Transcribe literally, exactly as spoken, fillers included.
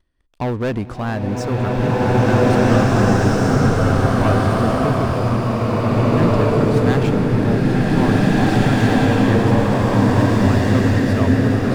Already clad in silver paint, smashing